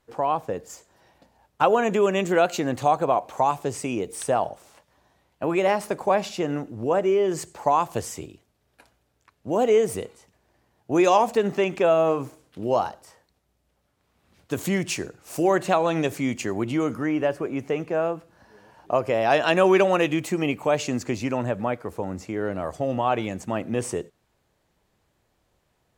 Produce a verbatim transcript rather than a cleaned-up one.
prophets, I want to do an introduction and talk about prophecy itself. And we get asked the question, what is prophecy? What is it? We often think of what? The future, foretelling the future. Would you agree that's what you think of? Okay, I, I know we don't want to do too many questions because you don't have microphones here and our home audience might miss it.